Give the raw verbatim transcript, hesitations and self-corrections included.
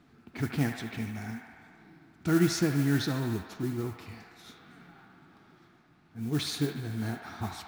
The cancer came back. thirty-seven years old with three little kids. And we're sitting in that hospital.